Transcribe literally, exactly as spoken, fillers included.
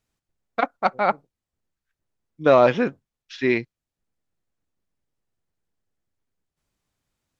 No, ese sí.